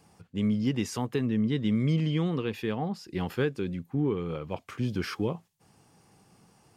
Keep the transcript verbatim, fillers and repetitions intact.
des milliers, des centaines de milliers, des millions de références, et en fait, du coup, euh, avoir plus de choix.